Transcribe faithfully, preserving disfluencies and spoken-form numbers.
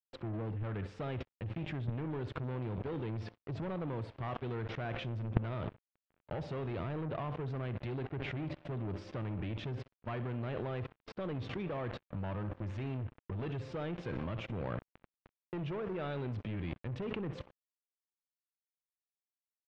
World Heritage Site and features numerous colonial buildings, is one of the most popular attractions in Penang. Also, the island offers an idyllic retreat filled with stunning beaches, vibrant nightlife, stunning street art, a modern cuisine, religious sites, and much more. Enjoy the island's beauty and take in its